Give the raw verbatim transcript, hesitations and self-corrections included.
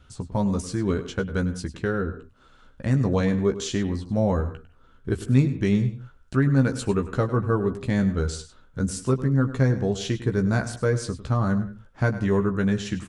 upon the sea which had been secured, and the way in which she was moored. If need be, three minutes would have covered her with canvas, and slipping her cable she could in that space of time, had the order been issued